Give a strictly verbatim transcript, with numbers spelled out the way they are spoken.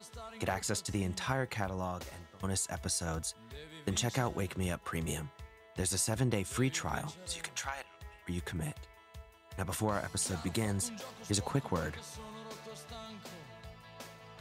Get access to the entire catalog and bonus episodes, then check out Wake Me Up Premium. There's a seven-day free trial, so you can try it before you commit. Now, before our episode begins, here's a quick word